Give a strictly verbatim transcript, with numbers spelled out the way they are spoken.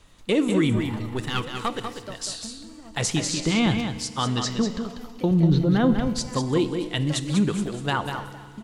Every man without covetousness, as he stands on this hilltop, owns the mountains, the lake, and this beautiful valley.